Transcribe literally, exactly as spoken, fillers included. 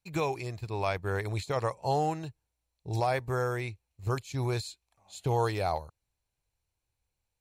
we go into the library and we start our own library virtuous story hour.